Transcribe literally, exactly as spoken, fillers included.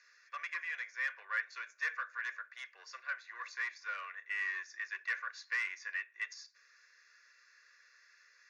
Let me give you an example, right? So it's different for different people. Sometimes your safe zone is is a different space, and it, it's